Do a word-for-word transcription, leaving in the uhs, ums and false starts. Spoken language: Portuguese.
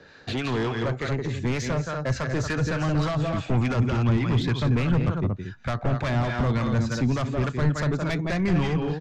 imagino eu, para que a gente vença essa terceira semana do desafio. Convido a turma aí, você também, J P, para acompanhar o programa dessa segunda-feira, para a gente saber como é que terminou